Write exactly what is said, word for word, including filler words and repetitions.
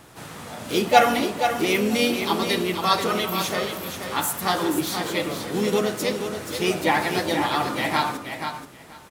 এই কারণে এমনি আমাদের নির্বাচনের বিষয়ে আস্থা এবং বিশ্বাসের গুণ ধরেছে, সেই জায়গাটা যেন আর দেখা